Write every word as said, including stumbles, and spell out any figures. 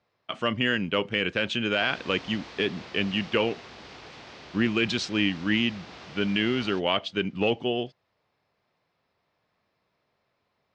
from here and don't pay attention to that, like you it, and you don't religiously read the news or watch the local